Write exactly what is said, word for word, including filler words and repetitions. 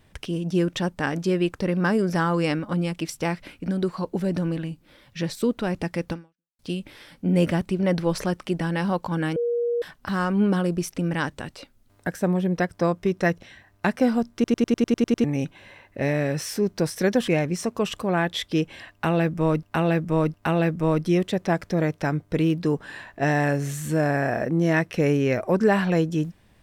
dievčatá, devy, ktoré majú záujem o nejaký vzťah, jednoducho uvedomili, že sú tu aj takéto možnosti, negatívne dôsledky daného konania a mali by s tým rátať. Ak sa môžem takto opýtať, akého typu sú to stredoškoláčky aj vysokoškoláčky, alebo, alebo, alebo dievčatá, ktoré tam prídu z nejakej odľahlej dediny,